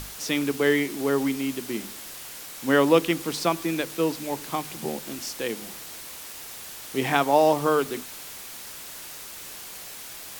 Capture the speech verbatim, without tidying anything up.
seem to be where we need to be. We are looking for something that feels more comfortable and stable. We have all heard the